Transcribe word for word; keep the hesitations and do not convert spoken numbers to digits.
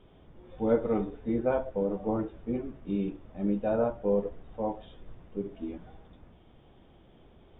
Fue producida por Gold Film y emitada por Fox Turquía.